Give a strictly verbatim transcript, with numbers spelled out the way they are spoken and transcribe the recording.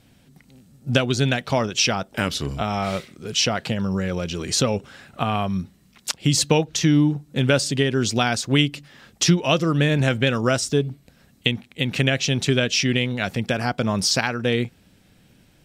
that was in that car that shot absolutely uh, that shot Cameron Ray allegedly. So um, he spoke to investigators last week. Two other men have been arrested in in connection to that shooting. I think that happened on Saturday.